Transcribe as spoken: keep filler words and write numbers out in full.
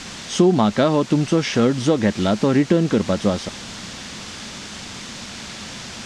So म्हाका हो तुमचो शर्ट जो घेतला तो रिटर्न करपाचो आसा.